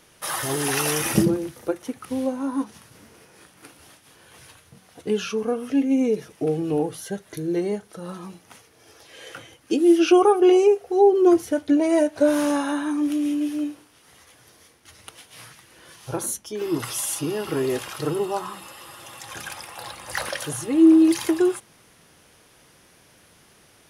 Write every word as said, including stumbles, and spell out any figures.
Холодной потекла, и журавли уносят лето, и журавли уносят лето. Раскинув серые крыла, звенит в